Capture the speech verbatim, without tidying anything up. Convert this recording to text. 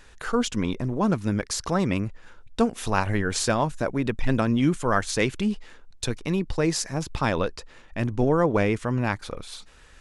cursed me, and one of them, exclaiming, "Don't flatter yourself that we depend on you for our safety," took any place as pilot, and bore away from Naxos.